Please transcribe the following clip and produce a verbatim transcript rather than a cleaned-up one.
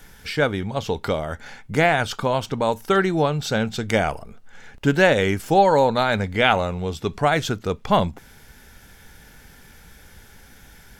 Chevy muscle car, gas cost about thirty-one cents a gallon. Today, four oh nine a gallon was the price at the pump.